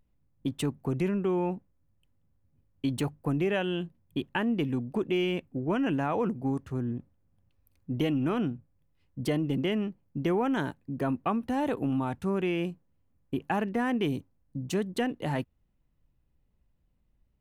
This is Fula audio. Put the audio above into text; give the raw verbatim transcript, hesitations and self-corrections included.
e jokkondirɗo e jokkondiral e ande lugguɗe wona laawol gootol. nden non jande nden nde wona ngam ɓamtaare ummaatoore e ardaande jojjanɗe